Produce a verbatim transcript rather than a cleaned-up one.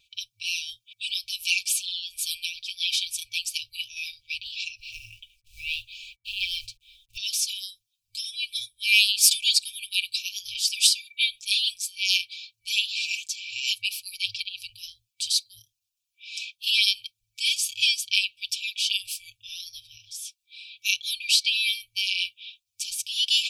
um, you know, the vaccines, inoculations, and things that we already have had, right? And also going away, students going away to college, there's certain things that they had to have before they could even go to school. And this is a protection for all of us. I understand that Tuskegee